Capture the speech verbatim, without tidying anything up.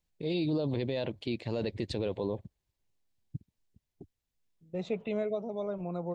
এইগুলা ভেবে আর কি খেলা দেখতে ইচ্ছা করে বলো। দেশের টিমের কথা বলে মনে